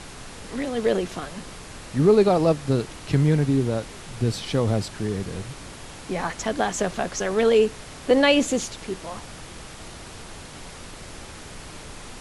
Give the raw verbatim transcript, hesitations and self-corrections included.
really, really fun. You really gotta love the community that this show has created. Yeah, Ted Lasso folks are really the nicest people.